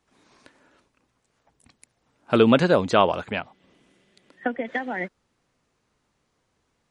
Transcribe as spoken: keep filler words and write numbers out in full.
Hello မထက်တောင်ကြားပါလားခင်ဗျာဟုတ်ကဲ့ကြားပါတယ်